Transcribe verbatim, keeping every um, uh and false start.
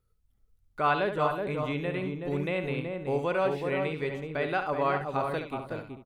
College of engineering Pune ਨੇ overall ਸ਼੍ਰੇਣੀ ਵਿੱਚ ਪਹਿਲਾ ਅਵਾਰਡ ਹਾਸਲ ਕੀਤਾ।